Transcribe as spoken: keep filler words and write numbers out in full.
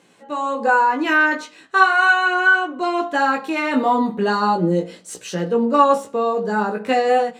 poganiać, a bo takie mam plany, sprzedam gospodarkę